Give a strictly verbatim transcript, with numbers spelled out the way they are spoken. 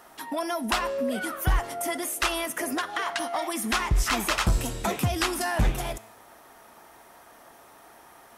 Wanna rock me, flock to the stands, cause my op always watch. I said, okay, okay, loser.